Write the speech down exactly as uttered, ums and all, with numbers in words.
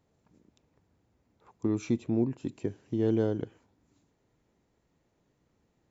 включить мультики я ляля